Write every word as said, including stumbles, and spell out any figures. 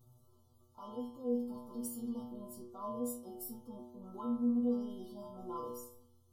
Al este de estas tres islas principales existen un buen número de islas menores.